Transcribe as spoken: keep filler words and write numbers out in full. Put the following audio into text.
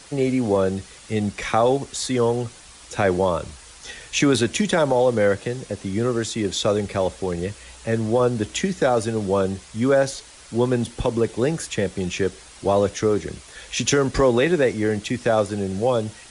eighty-one in Kaohsiung, Taiwan. She was a two-time All-American at the University of Southern California and won the two thousand one U S Women's Public Links Championship while a Trojan. She turned pro later that year in two thousand one